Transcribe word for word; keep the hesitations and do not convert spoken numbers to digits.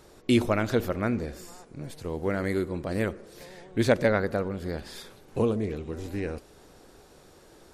Y Juan Ángel Fernández, nuestro buen amigo y compañero. Luis Arteaga, ¿qué tal? Buenos días. Hola, Miguel, buenos días.